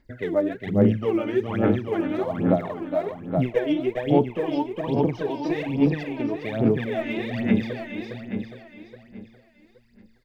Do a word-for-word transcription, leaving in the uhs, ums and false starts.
que vaya, que vaya, dólares, dólares, dólares, y de ahí llega otros, otros, otros, que lo que hacen es